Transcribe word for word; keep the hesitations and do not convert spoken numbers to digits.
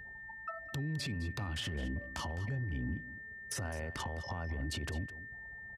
东晋大诗人陶渊明在《桃花源记》中